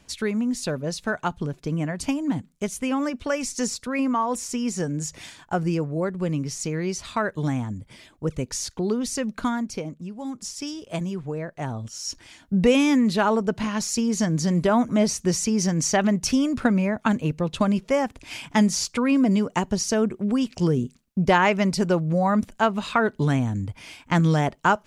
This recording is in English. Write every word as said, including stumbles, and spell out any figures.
streaming service for uplifting entertainment. It's the only place to stream all seasons of the award-winning series Heartland with exclusive content you won't see anywhere else. Binge all of the past seasons and don't miss the season seventeen premiere on April twenty-fifth and stream a new episode weekly. Dive into the warmth of Heartland and let Up